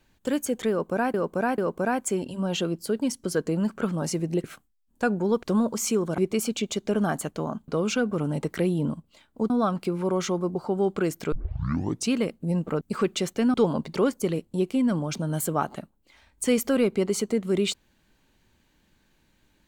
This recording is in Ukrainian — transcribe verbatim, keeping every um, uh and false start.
тридцять три операції, операції, операції і майже відсутність позитивних прогнозів від лікарів. Так було б тому у Сілвер дві тисячі чотирнадцятого продовжує боронити країну. У уламків ворожого вибухового пристрою у тілі він про і хоч частина в тому підрозділі, який не можна називати. Це історія п'ятдесятидворічної